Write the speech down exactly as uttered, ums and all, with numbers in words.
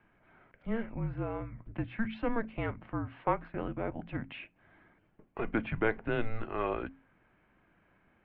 Yeah, it was um, the church summer camp for Fox Valley Bible Church. I bet you back then uh,